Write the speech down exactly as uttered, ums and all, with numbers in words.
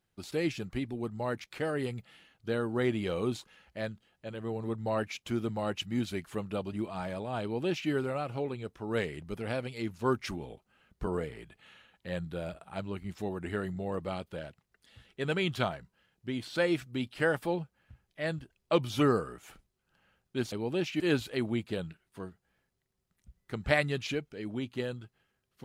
the station, people would march carrying their radios, and, and everyone would march to the march music from W I L I. Well, this year they're not holding a parade, but they're having a virtual parade, and uh, I'm looking forward to hearing more about that. In the meantime, be safe, be careful, and observe. This well, this year is a weekend for companionship, a weekend